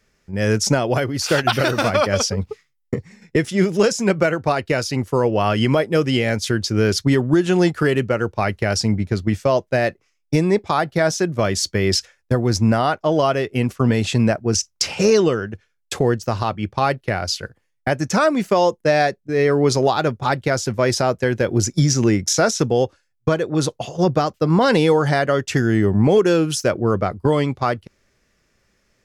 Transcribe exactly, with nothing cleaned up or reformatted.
No, that's not why we started Better Podcasting. If you've listened to Better Podcasting for a while, you might know the answer to this. We originally created Better Podcasting because we felt that in the podcast advice space, there was not a lot of information that was tailored towards the hobby podcaster. At the time, we felt that there was a lot of podcast advice out there that was easily accessible, but it was all about the money or had ulterior motives that were about growing podcasts.